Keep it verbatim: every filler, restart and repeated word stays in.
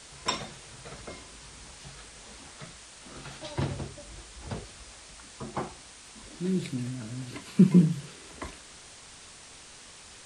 Nicht mehr.